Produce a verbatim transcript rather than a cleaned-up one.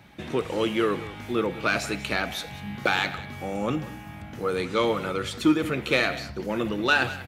Put all your little plastic caps back on where they go. Now there's two different caps. The one on the left